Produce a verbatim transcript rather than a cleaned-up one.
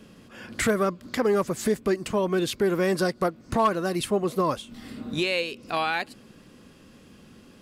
Trevor, coming off a fifth beaten twelve metre Spirit of Anzac, but prior to that his form was nice. Yeah, I